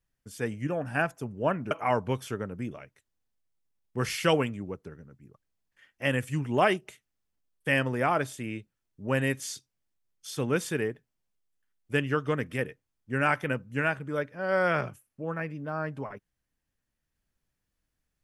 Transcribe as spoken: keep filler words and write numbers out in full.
and say, you don't have to wonder what our books are going to be like. We're showing you what they're going to be like. And if you like Family Odyssey when it's solicited, then you're going to get it. You're not going to, you're not going to be like, ah, four ninety-nine. Do I